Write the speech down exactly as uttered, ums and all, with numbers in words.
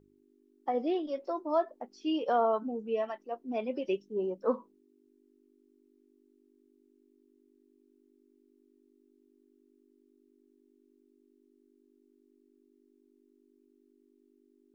अरे ये तो बहुत अच्छी मूवी है, मतलब मैंने भी देखी है ये तो।